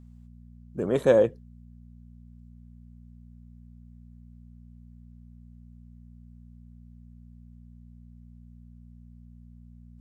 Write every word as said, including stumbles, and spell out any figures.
หรือไม่เคย